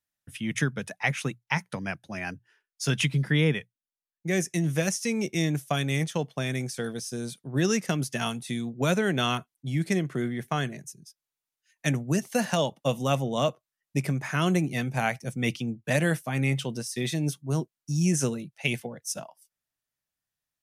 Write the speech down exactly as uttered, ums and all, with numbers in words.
future, but to actually act on that plan so that you can create it. Guys, investing in financial planning services really comes down to whether or not you can improve your finances. And with the help of Level Up, the compounding impact of making better financial decisions will easily pay for itself.